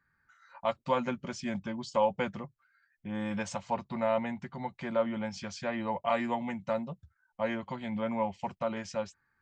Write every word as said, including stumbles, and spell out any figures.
actual del presidente Gustavo Petro. Eh, desafortunadamente como que la violencia se ha ido, ha ido aumentando, ha ido cogiendo de nuevo fortaleza.